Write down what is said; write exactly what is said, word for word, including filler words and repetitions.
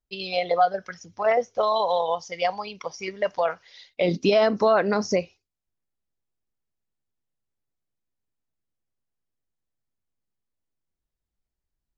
elevado el presupuesto o sería muy imposible por el tiempo, no sé.